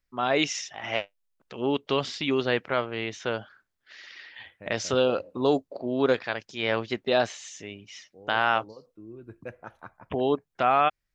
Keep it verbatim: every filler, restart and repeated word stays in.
Mas é, tô, tô ansioso aí pra ver essa, essa loucura, cara, que é o G T A seis. Pô, Tá, falou tudo. pô, tá.